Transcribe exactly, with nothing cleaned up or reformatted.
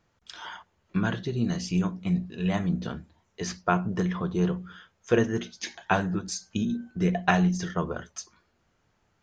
Margery nació en Leamington, es pub del joyero Frederick Aldous y de Alice Roberts.